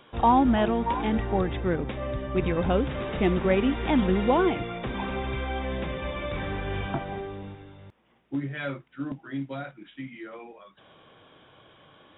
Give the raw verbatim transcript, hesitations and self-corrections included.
All Metals and Forge Group, with your hosts, Tim Grady and Lou Wise. We have Drew Greenblatt, the C E O of